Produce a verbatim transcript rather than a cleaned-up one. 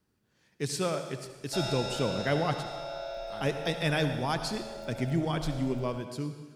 It's a it's it's a dope show. Like I watch it, I, I and I watch it. Like if you watch it, you would love it too.